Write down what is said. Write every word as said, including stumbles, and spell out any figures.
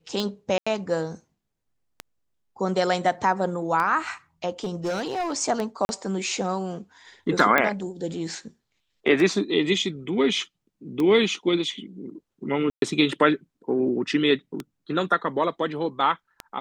quem pega quando ela ainda estava no ar é quem ganha, ou se ela encosta no chão? Então, eu fico é. na dúvida disso. Existe, existe duas, duas coisas que, vamos dizer assim, que a gente pode, o, o time que não está com a bola pode roubar a